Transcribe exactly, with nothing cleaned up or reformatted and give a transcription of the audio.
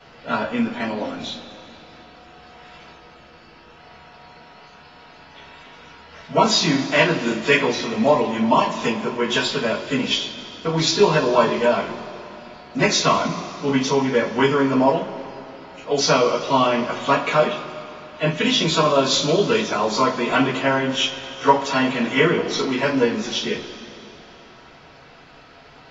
uh, in the panel lines. Once you've added the decals to the model, you might think that we're just about finished, but we still have a way to go. Next time, we'll be talking about weathering the model, also applying a flat coat, and finishing some of those small details like the undercarriage, drop tank and aerials that we haven't even touched yet.